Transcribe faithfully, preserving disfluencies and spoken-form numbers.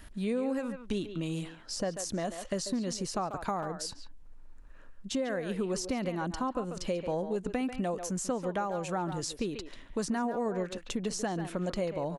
"You have beat me," said Smith as soon as he saw the cards. Jerry, who was standing on top of the table with the banknotes and silver dollars round his feet, was now ordered to descend from the table.